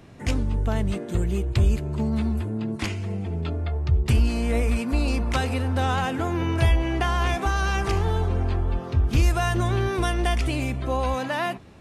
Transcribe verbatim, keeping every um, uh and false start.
பனி துளி தீர்க்கும் தீயை நீ பகிர்ந்தாலும் ரெண்டாய் வாழும் இவனும் அந்த தீ போல